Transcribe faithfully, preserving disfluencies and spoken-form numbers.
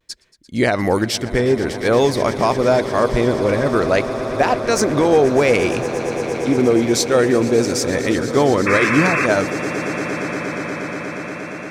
you have a mortgage to pay, there's bills on top of that, car payment, whatever. Like, that doesn't go away, even though you just started your own business and you're going, right? You have to have